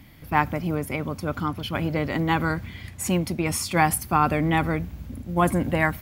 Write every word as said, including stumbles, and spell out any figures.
The fact that he was able to accomplish what he did and never seemed to be a stressed father, never wasn't there